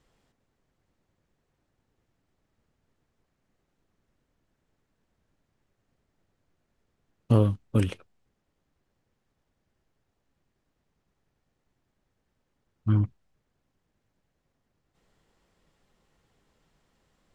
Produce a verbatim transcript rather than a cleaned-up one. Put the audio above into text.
اه، قولي. مم.